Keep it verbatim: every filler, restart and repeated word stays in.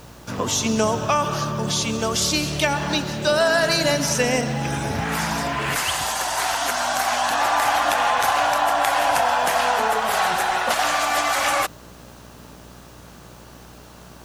Oh, she know, oh, oh, she know she got me thirty dancing.